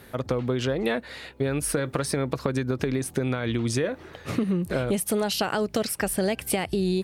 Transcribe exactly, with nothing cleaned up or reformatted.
Warto obejrzenia, więc prosimy podchodzić do tej listy na luzie. Jest to nasza autorska selekcja i